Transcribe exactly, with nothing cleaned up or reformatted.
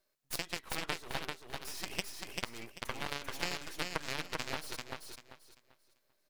C J Clark is one of the ones. I mean, from what I understand, he wants to